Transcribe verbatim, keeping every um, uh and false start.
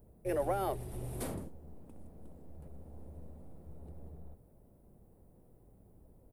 around.